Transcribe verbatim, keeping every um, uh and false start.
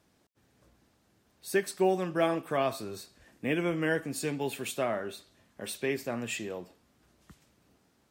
Six golden brown crosses, Native American symbols for stars, are spaced on the shield.